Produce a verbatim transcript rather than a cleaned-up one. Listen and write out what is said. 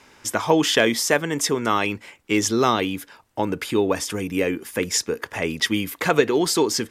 The whole show, seven until nine, is live on the Pure West Radio Facebook page. We've covered all sorts of